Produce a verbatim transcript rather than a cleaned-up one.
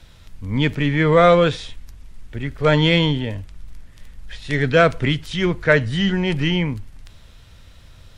не прививалось преклонение, всегда претил кадильный дым.